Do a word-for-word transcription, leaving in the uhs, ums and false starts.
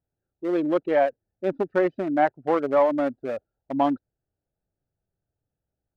really look at infiltration and macropore development uh, amongst